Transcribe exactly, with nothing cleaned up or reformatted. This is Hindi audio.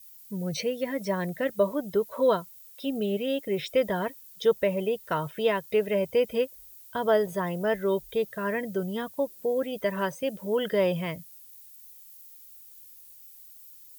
मुझे यह जानकर बहुत दुख हुआ कि मेरे एक रिश्तेदार जो पहले काफी एक्टिव रहते थे, अब अल्जाइमर रोग के कारण दुनिया को पूरी तरह से भूल गए हैं।